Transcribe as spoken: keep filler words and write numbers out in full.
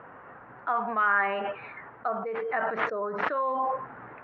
of my of this episode. So